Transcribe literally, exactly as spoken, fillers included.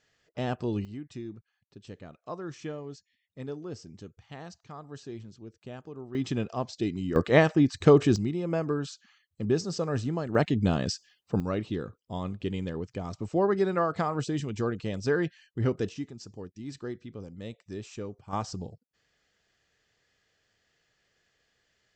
Apple, YouTube, to check out other shows, and to listen to past conversations with Capital Region and Upstate New York athletes, coaches, media members, and business owners you might recognize from right here on Getting There with Goss. Before we get into our conversation with Jordan Canzeri, we hope that you can support these great people that make this show possible.